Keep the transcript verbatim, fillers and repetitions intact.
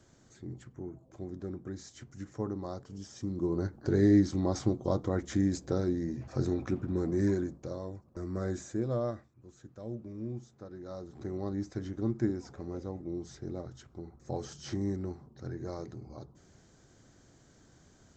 Assim, tipo, convidando para esse tipo de formato de single, né? Três, no máximo quatro artistas e fazer um clipe maneiro e tal. Mas, sei lá, vou citar alguns, tá ligado? Tem uma lista gigantesca, mas alguns, sei lá, tipo, Faustino, tá ligado?